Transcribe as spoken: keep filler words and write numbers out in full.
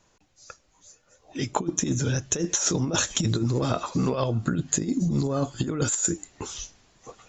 Les côtés de la tête sont marqués de noir noir bleuté ou noir violacé.